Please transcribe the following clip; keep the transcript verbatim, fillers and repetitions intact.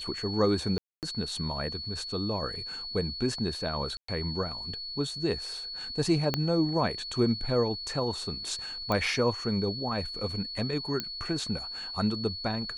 which arose in the business mind of Mister Lorry when business hours came round was this, that he had no right to imperil Tellson's by sheltering the wife of an emigrant prisoner under the Bank